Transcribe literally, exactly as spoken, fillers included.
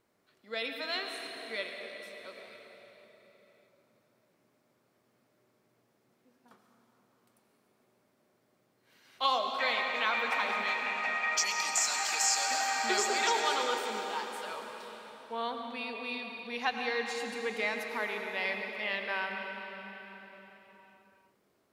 You ready for this? You ready for this? Okay. Oh, great, an advertisement. Drinking Sunkist soda. No, we don't want to listen to that, so. Well, we, we, we had the urge to do a dance party today, and um,